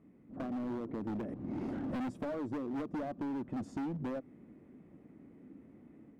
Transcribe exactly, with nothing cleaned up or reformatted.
primary work every day. And as far as the, what the operator can see, they have